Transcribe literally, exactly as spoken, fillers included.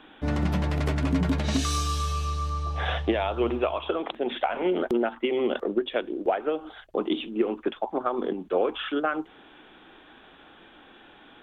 Ja, also diese Ausstellung ist entstanden, nachdem Richard Weisel und ich wir uns getroffen haben in Deutschland.